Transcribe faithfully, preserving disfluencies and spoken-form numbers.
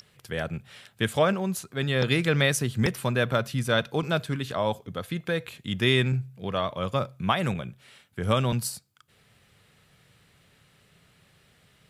werden. Wir freuen uns, wenn ihr regelmäßig mit von der Partie seid und natürlich auch über Feedback, Ideen oder eure Meinungen. Wir hören uns